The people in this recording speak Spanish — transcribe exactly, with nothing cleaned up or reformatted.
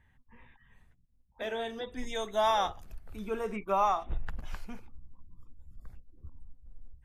Pero él me pidió ga y yo le di ga.